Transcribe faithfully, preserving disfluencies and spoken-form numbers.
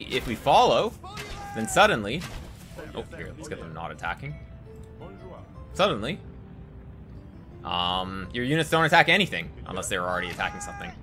If we follow, then suddenly... Oh, here, let's get them not attacking. Suddenly, um, your units don't attack anything unless they're already attacking something.